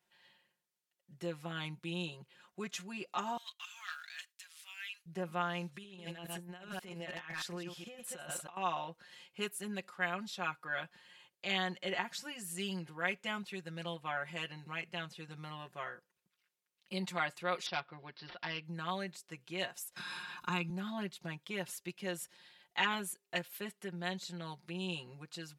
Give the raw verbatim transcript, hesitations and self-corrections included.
divine being, which we all are, a divine, divine being. And that's another thing that actually hits us all, hits in the crown chakra. And it actually zinged right down through the middle of our head and right down through the middle of our, into our throat chakra, which is, I acknowledge the gifts. I acknowledge my gifts because as a fifth dimensional being, which is